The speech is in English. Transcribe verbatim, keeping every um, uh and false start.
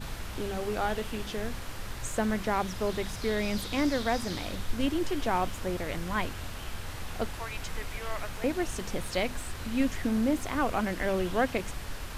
You know, we are the future. Summer jobs build experience and a resume, leading to jobs later in life. According to the Bureau of Labor Statistics, youth who miss out on an early work experience